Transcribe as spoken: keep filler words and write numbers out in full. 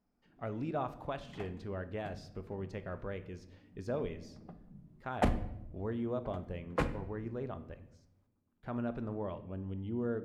Our leadoff question to our guests before we take our break is, is always, Kyle, were you up on things or were you late on things? Coming up in the world, when, when you were